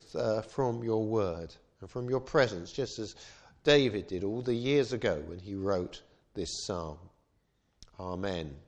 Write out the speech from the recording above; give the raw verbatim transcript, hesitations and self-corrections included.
uh, from your word and from your presence, just as David did all the years ago when he wrote this psalm. Amen.